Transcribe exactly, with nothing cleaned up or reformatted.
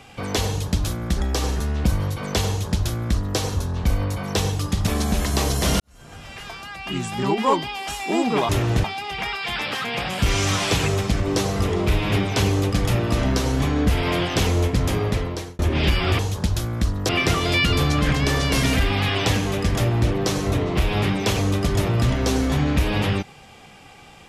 Iz drugog ugla.